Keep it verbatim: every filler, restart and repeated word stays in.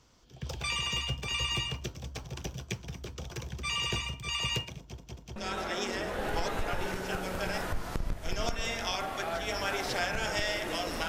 आई है, बहुत पुरानी शिक्षा वर्कर है इन्होंने, और बच्ची हमारी शायरा हैं और